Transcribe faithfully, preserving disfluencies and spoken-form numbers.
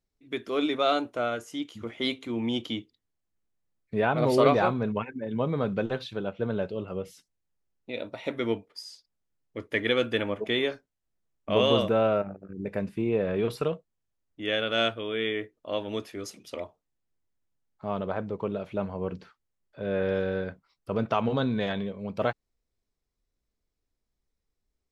بتقول لي بقى انت سيكي وحيكي وميكي. يا انا عم قول يا عم، بصراحة المهم المهم ما تبالغش في الافلام اللي هتقولها بس. بحب بوبس والتجربة الدنماركية. بوبوس اه. ده اللي كان فيه يسرا. يا لهوي، اه بموت في يسرا بصراحة. اه انا بحب كل افلامها برضو. آه... طب انت عموما يعني وانت رايح